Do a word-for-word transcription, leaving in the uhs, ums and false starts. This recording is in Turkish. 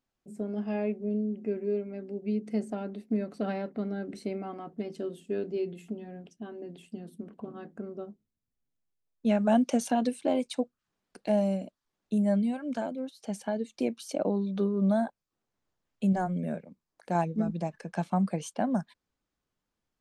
İnsanı her gün görüyorum ve bu bir tesadüf mü yoksa hayat bana bir şey mi anlatmaya çalışıyor diye düşünüyorum. Sen ne düşünüyorsun bu konu hakkında? Ya ben tesadüflere çok e, inanıyorum. Daha doğrusu tesadüf diye bir şey olduğuna inanmıyorum. Hı. Galiba bir dakika kafam karıştı ama